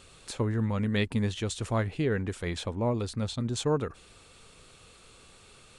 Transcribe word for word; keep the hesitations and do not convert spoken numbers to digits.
So your money-making is justified here in the face of lawlessness and disorder.